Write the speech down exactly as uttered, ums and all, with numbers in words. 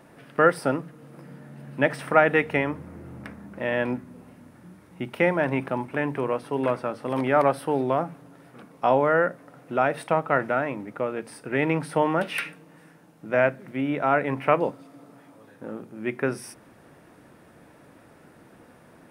person. Next Friday came, and he came and he complained to Rasulullah sallallahu alaihi wasallam, Ya Rasulullah, our livestock are dying because it's raining so much that we are in trouble. Uh, because